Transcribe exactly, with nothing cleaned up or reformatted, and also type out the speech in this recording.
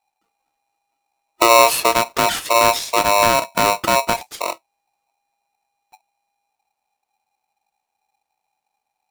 Et c'est la page financièrement le plus partie.